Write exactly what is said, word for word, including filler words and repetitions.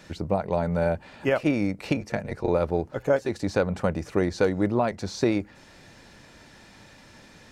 There's the black line there. Yep. Key key technical level. Okay. sixty-seven twenty-three. So we'd like to see